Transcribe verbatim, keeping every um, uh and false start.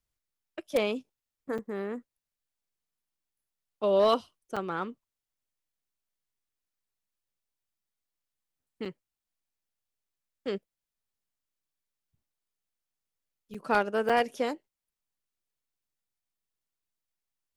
Okey. Hı hı. Oh, tamam. Hı, hı. Yukarıda derken.